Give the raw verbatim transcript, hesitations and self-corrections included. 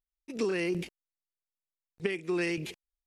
Big league. Big league.